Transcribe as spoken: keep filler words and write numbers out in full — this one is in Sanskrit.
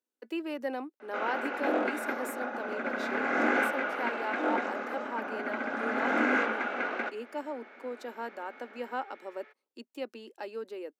प्रतिवेदनं नवाधिक द्विसहस्रं तमे वर्षे जनसङ्ख्यायाः अर्धभागेन न्यूनातिन्यूनम् एकः उत्कोचः दातव्यः अभवत् इत्यपि अयोजयत्।